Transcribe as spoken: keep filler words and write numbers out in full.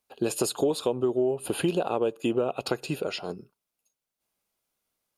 lässt das Großraumbüro für viele Arbeitgeber attraktiv erscheinen.